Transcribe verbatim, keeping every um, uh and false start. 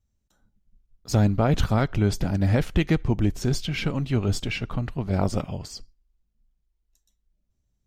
Sein Beitrag löste eine heftige publizistische und juristische Kontroverse aus.